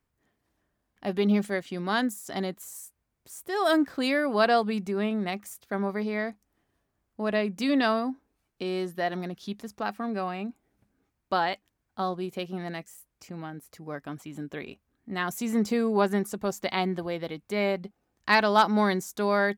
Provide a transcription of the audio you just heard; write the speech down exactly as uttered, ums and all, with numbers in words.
I've been here for a few months, and it's still unclear what I'll be doing next from over here. What I do know is that I'm going to keep this platform going, but I'll be taking the next two months to work on season three. Now, season two wasn't supposed to end the way that it did. I had a lot more in store